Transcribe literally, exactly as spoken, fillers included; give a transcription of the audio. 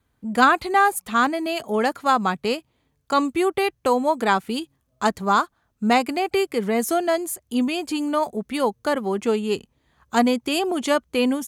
ગાંઠના સ્થાનને ઓળખવા માટે કમ્પ્યુટેડ ટોમોગ્રાફી અથવા મેગ્નેટિક રેઝોનન્સ ઇમેજિંગનો ઉપયોગ કરવો જોઈએ અને તે મુજબ તેનું